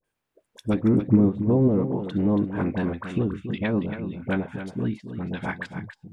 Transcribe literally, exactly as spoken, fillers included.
The group most vulnerable to non-pandemic flu, the elderly, benefits least from the vaccine.